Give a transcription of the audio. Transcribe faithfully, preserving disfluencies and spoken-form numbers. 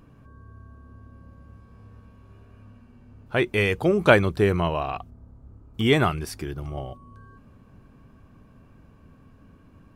はい、えー、今回のテーマは家なんですけれども、